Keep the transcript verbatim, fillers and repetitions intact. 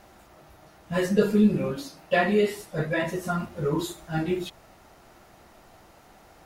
As the film rolls, Thaddeus advances on Rose and Eve Street.